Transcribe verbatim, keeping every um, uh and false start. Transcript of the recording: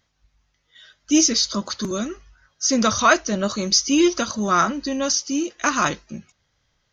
Diese Strukturen sind auch heute noch im Stil der Yuan-Dynastie erhalten.